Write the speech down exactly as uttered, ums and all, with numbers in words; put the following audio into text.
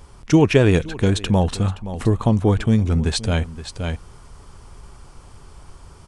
George Eliot goes to Malta for a convoy to England this day.